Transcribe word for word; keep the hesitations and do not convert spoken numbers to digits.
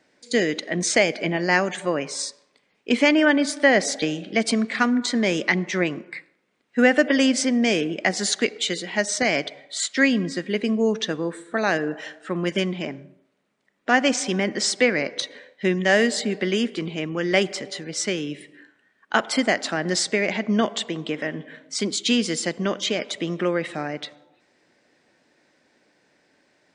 stood and said in a loud voice, "If anyone is thirsty, let him come to me and drink. Whoever believes in me, as the scripture has said, streams of living water will flow from within him." By this he meant the Spirit, whom those who believed in him were later to receive. Up to that time the Spirit had not been given, since Jesus had not yet been glorified.